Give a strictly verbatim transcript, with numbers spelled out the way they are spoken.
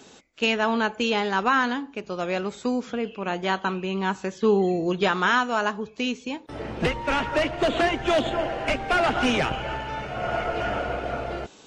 queda una tía en La Habana que todavía lo sufre y por allá también hace su llamado a la justicia. Detrás de estos hechos está la C I A.